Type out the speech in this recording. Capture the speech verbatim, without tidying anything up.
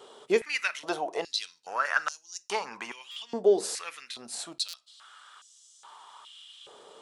Give me that little Indian boy, and I will again be your humble servant and suitor.